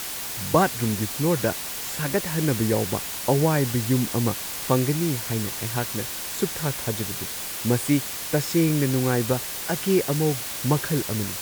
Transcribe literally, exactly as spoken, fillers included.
ꯕꯥꯊꯔꯨꯝꯒꯤ ꯐ꯭ꯂꯣꯔꯗ ꯁꯥꯒꯠꯍꯟꯅꯕ ꯌꯥꯎꯕ ꯑꯋꯥꯏꯕ ꯌꯨꯝ ꯑꯃ ꯐꯪꯒꯅꯤ ꯍꯥꯏꯅ ꯑꯩꯍꯥꯛꯅ ꯁꯨꯛꯊꯥ-ꯊꯥꯖꯔꯨꯗꯦ ꯫ ꯃꯁꯤ ꯇꯁꯦꯡꯅ ꯅꯨꯡꯉꯥꯏꯕ ꯑꯀꯦ-ꯑꯃꯧ ꯃꯈꯜ ꯑꯃꯅꯤ !